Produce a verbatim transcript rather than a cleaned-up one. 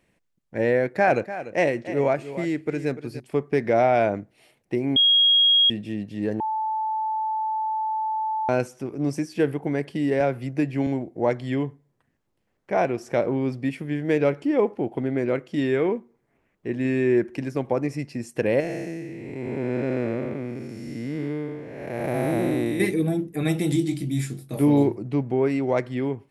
É, cara, é, eu acho que, por exemplo, se tu for pegar, tem de, de, de animais, tu- não sei se tu já viu como é que é a vida de um Wagyu. Cara, os, ca- os bichos vivem melhor que eu, pô, comem melhor que eu, ele, porque eles não podem sentir estresse. Eu não, eu não entendi de que bicho tu tá Do, falando. do boi Wagyu.